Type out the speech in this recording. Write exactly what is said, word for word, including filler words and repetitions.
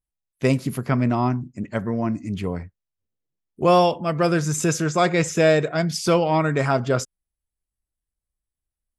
Thank you for coming on, and everyone enjoy. Well, my brothers and sisters, like I said, I'm so honored to have Justin